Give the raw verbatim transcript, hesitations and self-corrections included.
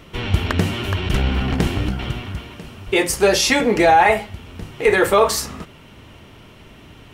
It's the shooting guy. Hey there, folks.